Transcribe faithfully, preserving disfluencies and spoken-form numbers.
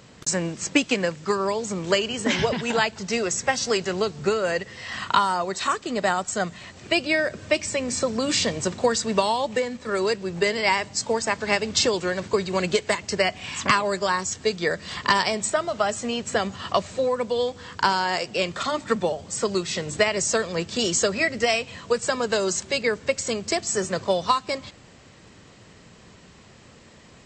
And speaking of girls and ladies and what we like to do, especially to look good, uh, we're talking about some figure fixing solutions. Of course, we've all been through it. We've been at, of course, after having children. Of course, you want to get back to that hourglass figure. Uh, and some of us need some affordable uh, and comfortable solutions. That is certainly key. So here today with some of those figure fixing tips is Nicole Hawken.